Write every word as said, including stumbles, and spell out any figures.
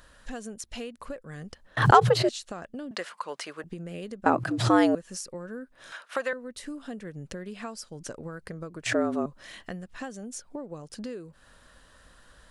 Peasants paid quit rent. Alpatich thought no difficulty would be made about complying with this order, for there were two hundred thirty households at work in Bogucharovo, and the peasants were well-to-do.